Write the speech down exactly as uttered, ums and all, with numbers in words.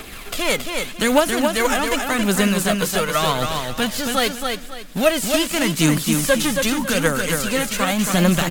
Kid. Kid. There wasn't, there wasn't there, I don't there, think Fred was in this episode at all, but it's just like, what is he gonna do? He's such a do-gooder. Is he gonna try and send him back